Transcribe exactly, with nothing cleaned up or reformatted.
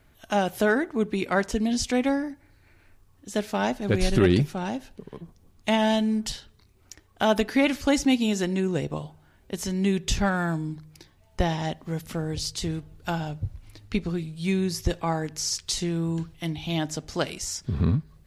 Uh, third would be arts administrator. Is that five? Have That's we added three. Up to five? And uh, the creative placemaking is a new label. It's a new term that refers to uh, people who use the arts to enhance a place. Mm-hmm.